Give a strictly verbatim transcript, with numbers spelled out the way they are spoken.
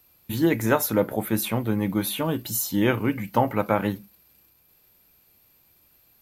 Lévy exerce la profession de négociant épicier rue du Temple à Paris.